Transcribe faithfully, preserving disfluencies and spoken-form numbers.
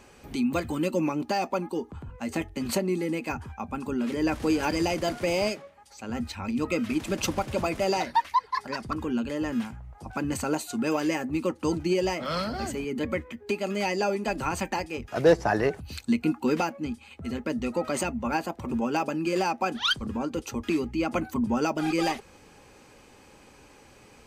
Team work होने को मांगता है अपन को, ऐसा टेंशन नहीं लेने का। अपन को लग रहा कोई आ रहा इधर पे, साला झाड़ियों के बीच में छुपक के बैठेला है। अरे अपन को लग रहा है ना अपन ने साला सुबह वाले आदमी को टोक दिए लाए, ऐसे इधर पे टट्टी करने आयला हो इनका घास हटा के। अबे साले, लेकिन कोई बात नहीं, इधर पे देखो कैसा बड़ा सा फुटबॉला बन गया अपन। फुटबॉल तो छोटी होती है, अपन फुटबॉला बन गया है।